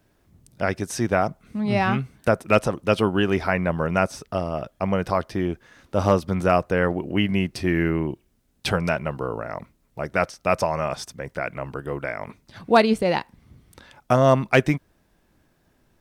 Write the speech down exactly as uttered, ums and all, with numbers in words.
I could see that. Yeah. Mm-hmm. That's that's a that's a really high number, and that's uh, I'm going to talk to the husbands out there. We need to turn that number around. Like that's that's on us to make that number go down. Why do you say that? Um, I think